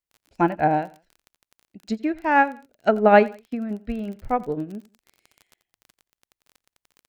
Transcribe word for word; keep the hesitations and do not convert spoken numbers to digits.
planet Earth, do you have a like human being problems?